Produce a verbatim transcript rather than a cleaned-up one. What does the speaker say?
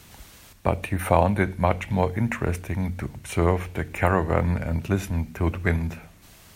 But he found it much more interesting to observe the caravan and listen to the wind.